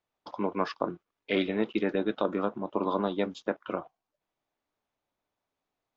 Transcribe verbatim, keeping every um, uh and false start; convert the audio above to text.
якын урнашкан, әйләнә-тирәдәге табигать матурлыгына ямь өстәп тора.